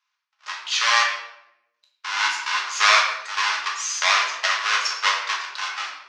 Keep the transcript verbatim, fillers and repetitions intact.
John is exactly the size I expected to be.